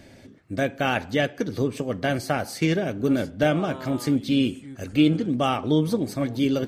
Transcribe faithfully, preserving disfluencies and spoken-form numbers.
Dakar Jakir Thopsok Dansa Sira Guna Dama Kansinji Argendin Ba Lobzong Sanji